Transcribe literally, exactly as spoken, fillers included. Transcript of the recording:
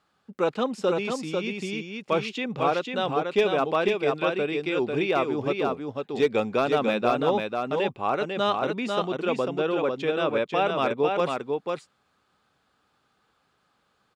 પ્રથમ સદીથી પશ્ચિમ ભારતના મુખ્ય વ્યાપારી કેન્દ્ર તરીકે ઉભરી આવ્યું હતું, જે ગંગાના મેદાનો અને ભારતના અરબી સમુદ્ર બંદરો વચ્ચેના વેપાર માર્ગો પર